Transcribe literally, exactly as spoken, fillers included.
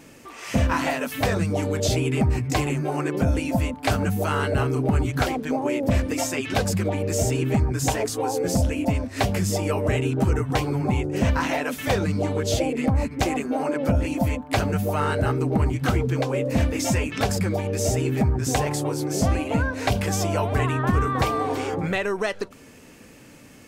I had a feeling you were cheating, didn't want to believe it. Come to find I'm the one you're creeping with. They say looks can be deceiving, the sex was misleading, cause he already put a ring on it. I had a feeling you were cheating, didn't want to believe it. Come to find I'm the one you're creeping with. They say looks can be deceiving, the sex was misleading, cause he already put a ring on it. Met her at the